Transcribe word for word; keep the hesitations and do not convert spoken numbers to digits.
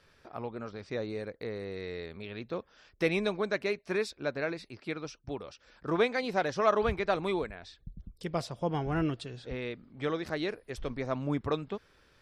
algo que nos decía ayer eh, Miguelito, teniendo en cuenta que hay tres laterales izquierdos puros. Rubén Cañizares, hola Rubén, ¿qué tal? Muy buenas. ¿Qué pasa, Juanma? Buenas noches. Eh, yo lo dije ayer, esto empieza muy pronto.